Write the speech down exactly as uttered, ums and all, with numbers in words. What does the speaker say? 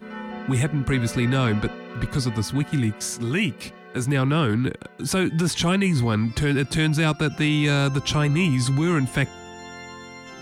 we hadn't previously known, but because of this WikiLeaks leak is now known. So this Chinese one, turn, it turns out that the uh, the Chinese were in fact